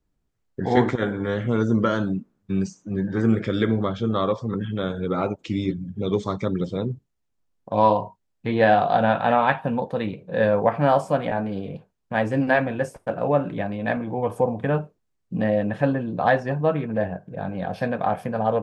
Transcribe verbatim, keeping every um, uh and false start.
قول. الفكرة إن إحنا لازم بقى ن... نس... ن- لازم نكلمهم عشان نعرفهم إن إحنا هنبقى عدد كبير، إحنا دفعة كاملة، فاهم؟ اه، هي انا انا معاك في النقطه دي. آه، واحنا اصلا يعني احنا عايزين نعمل لسته الاول، يعني نعمل جوجل فورم كده، ن- نخلي اللي عايز يحضر يملاها، يعني عشان نبقى عارفين العدد